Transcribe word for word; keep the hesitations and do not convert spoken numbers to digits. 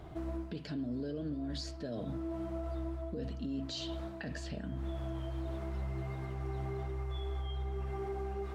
Become a little more still with each exhale.